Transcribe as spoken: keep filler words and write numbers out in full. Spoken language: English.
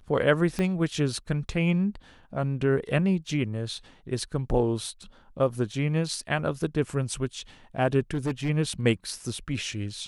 For everything which is contained under any genus is composed of the genus and of the difference which, added to the genus, makes the species.